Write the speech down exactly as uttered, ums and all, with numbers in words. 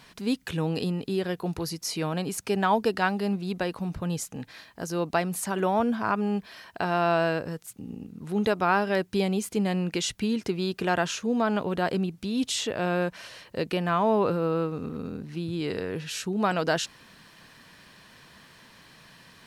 Entwicklung in ihre Kompositionen ist genau gegangen wie bei Komponisten. Also beim Salon haben äh, wunderbare Pianistinnen gespielt, wie Clara Schumann oder Amy Beach, äh, genau äh, wie Schumann oder